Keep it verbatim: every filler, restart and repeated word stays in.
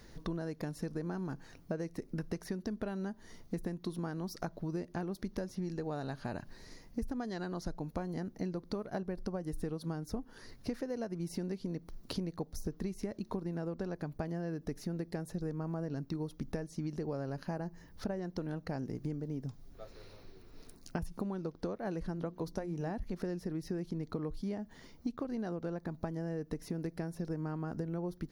Fortuna de cáncer de mama. La de- detección temprana está en tus manos. Acude al Hospital Civil de Guadalajara. Esta mañana nos acompañan el doctor Alberto Ballesteros Manso, jefe de la División de Gine- Ginecobstetricia y coordinador de la campaña de detección de cáncer de mama del antiguo Hospital Civil de Guadalajara, Fray Antonio Alcalde. Bienvenido. Gracias. Así como el doctor Alejandro Acosta Aguilar, jefe del Servicio de Ginecología y coordinador de la campaña de detección de cáncer de mama del nuevo Hospital